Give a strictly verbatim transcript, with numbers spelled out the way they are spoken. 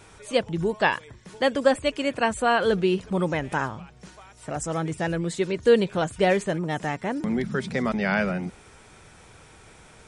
siap dibuka dan tugasnya kini terasa lebih monumental. Salah seorang desainer museum itu, Nicholas Garrison, mengatakan, When we first came on the island,